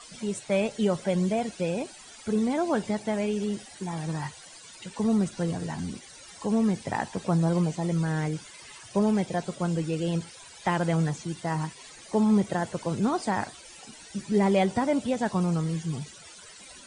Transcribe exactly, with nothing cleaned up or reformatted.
dijiste y ofenderte, primero volteate a ver y di, la verdad, yo cómo me estoy hablando, cómo me trato cuando algo me sale mal, cómo me trato cuando llegué tarde a una cita, cómo me trato con, no, o sea, la lealtad empieza con uno mismo.